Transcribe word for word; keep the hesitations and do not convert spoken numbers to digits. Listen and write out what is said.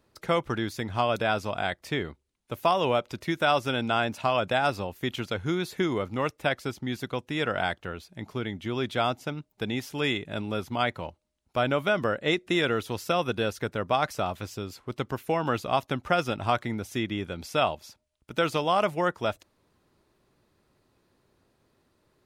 co-producing Holodazzle Act two. The follow-up to two thousand nine's Holodazzle features a who's who of North Texas musical theater actors, including Julie Johnson, Denise Lee, and Liz Michael. By November, eight theaters will sell the disc at their box offices, with the performers often present hawking the C D themselves. But there's a lot of work left